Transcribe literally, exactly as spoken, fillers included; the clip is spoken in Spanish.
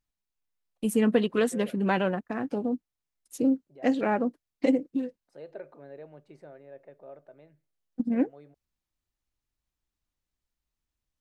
Hicieron películas y le filmaron acá todo. Sí, Ya. es raro. O sea, yo te recomendaría muchísimo venir acá a Ecuador también. Es Ujú. muy, muy